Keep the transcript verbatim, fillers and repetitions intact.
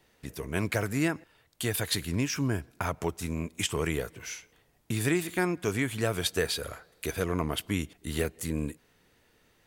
τον Εν Καρδία και θα ξεκινήσουμε από την ιστορία τους. Ιδρύθηκαν το δύο χιλιάδες τέσσερα και θέλω να μας πει για την